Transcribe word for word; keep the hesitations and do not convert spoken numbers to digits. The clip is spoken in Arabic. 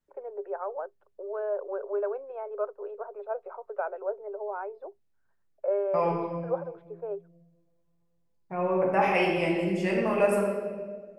ممكن اللي بيعوض و... و... ولو ان يعني برضو ايه الواحد مش عارف يحافظ على الوزن اللي هو عايزه، آه الجيم اه. لوحده مش كفايه. هو ده حقيقي، يعني الجيم ولازم